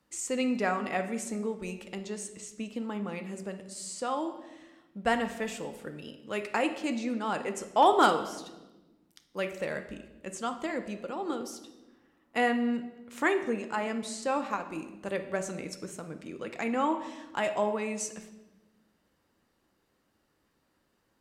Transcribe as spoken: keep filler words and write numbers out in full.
Sitting down every single week and just speak in my mind has been so beneficial for me. Like, I kid you not, it's almost like therapy. It's not therapy, but almost. And frankly, I am so happy that it resonates with some of you. Like, I know I always